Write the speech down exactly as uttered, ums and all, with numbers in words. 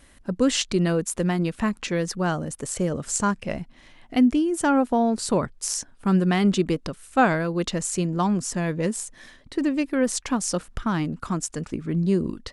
A bush denotes the manufacture as well as the sale of sake, and these are of all sorts, from the mangy bit of fir which has seen long service to the vigorous truss of pine constantly renewed.